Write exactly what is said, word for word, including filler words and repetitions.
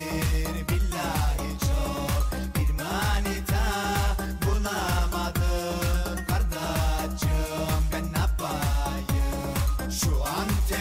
Billahi çok bir manita bulamadım kardeşim, ben ne yapayım şu an